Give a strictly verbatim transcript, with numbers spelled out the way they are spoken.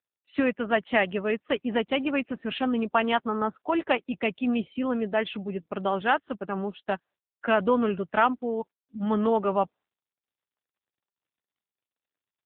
все это затягивается, и затягивается совершенно непонятно насколько и какими силами дальше будет продолжаться, потому что к Дональду Трампу много вопросов.